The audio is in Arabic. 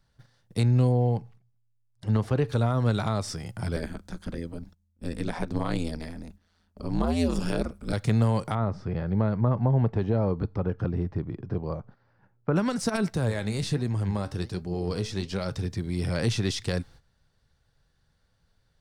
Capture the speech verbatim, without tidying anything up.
إنه إنه فريق العمل عاصي عليها تقريبا إلى حد معين، يعني ما يظهر لكنه عاصي، يعني ما ما ما هو متجاوب بالطريقة اللي هي تبي تبغى. فلما سألتها يعني إيش المهمات اللي تبغوا، إيش الإجراءات اللي تبيها، إيش الإشكال،